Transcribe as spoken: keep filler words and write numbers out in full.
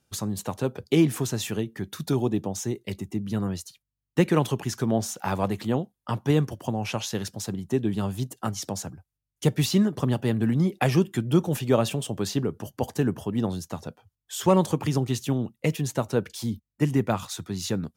au sein d'une startup et il faut s'assurer que tout euro dépensé ait été bien investi. Dès que l'entreprise commence à avoir des clients, un P M pour prendre en charge ses responsabilités devient vite indispensable. Capucine, première P M de l'Uni, ajoute que deux configurations sont possibles pour porter le produit dans une startup. Soit l'entreprise en question est une startup qui, dès le départ, se positionne